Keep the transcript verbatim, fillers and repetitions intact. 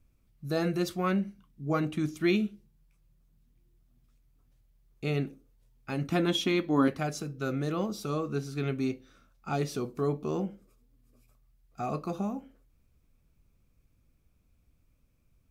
Then this one, one, two, three, in antenna shape or attached at the middle. So this is going to be isopropyl alcohol.